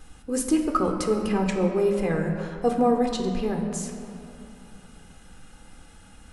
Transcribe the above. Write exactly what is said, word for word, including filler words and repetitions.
It was difficult to encounter a wayfarer of more wretched appearance.